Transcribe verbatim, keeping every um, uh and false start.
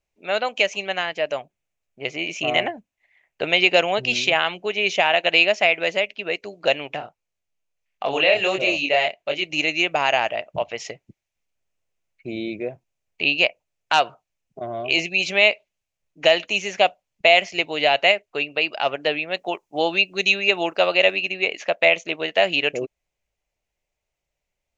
मैं बताऊँ क्या सीन बनाना चाहता हूँ। जैसे ये सीन है हाँ। ना, तो मैं ये करूंगा कि हम्म। श्याम को ये इशारा करेगा साइड बाय साइड कि भाई तू गन उठा, और बोलेगा लो अच्छा। ये हीरा है, और ये धीरे धीरे बाहर आ रहा है ऑफिस से। ठीक है। ठीक है। अब हाँ। इस बीच में गलती से इसका पैर स्लिप हो जाता है, कोई भाई अबरदबी में को- वो भी गिरी हुई है, वोडका वगैरह भी गिरी हुई है, इसका पैर स्लिप हो जाता है, हीरो तो छूट।